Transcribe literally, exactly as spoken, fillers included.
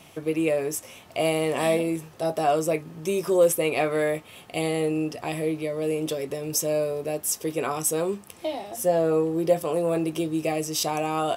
videos, and I thought that was like the coolest thing ever, and I heard y'all really enjoyed them, so that's freaking awesome. Yeah. So we definitely wanted to give you guys a shout out.